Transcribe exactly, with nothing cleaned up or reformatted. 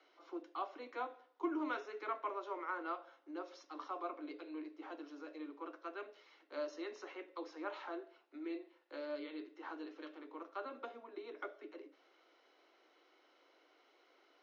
فود افريكا، كلهم اعزائي الكرام بارطاجوا معنا نفس الخبر باللي انه الاتحاد الجزائري لكرة القدم سينسحب او سيرحل من يعني الاتحاد الافريقي لكرة القدم باه يولي يلعب في